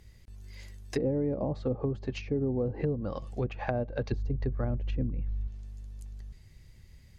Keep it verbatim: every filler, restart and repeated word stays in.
The area also hosted Sugarloaf Hill Mill, which had a distinctive round chimney.